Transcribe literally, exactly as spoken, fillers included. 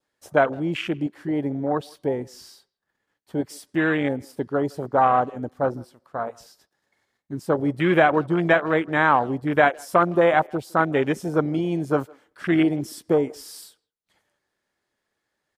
that we should be creating more space to experience the grace of God in the presence of Christ. And so we do that. We're doing that right now. We do that Sunday after Sunday. This is a means of creating space.